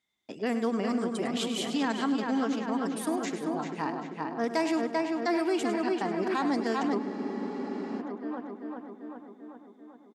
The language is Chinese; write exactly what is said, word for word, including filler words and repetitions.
每个人都没有那么卷，是实际上他们的工作是一种很松弛的状态。呃，但是但是但是为什么他感觉他们的这个